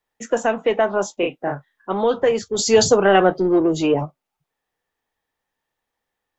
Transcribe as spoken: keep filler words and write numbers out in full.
que s'han fet al respecte, amb molta discussió sobre la metodologia.